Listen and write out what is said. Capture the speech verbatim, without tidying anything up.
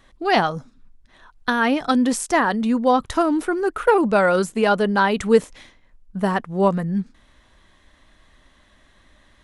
Well, I understand you walked home from the Crowboroughs the other night with that woman.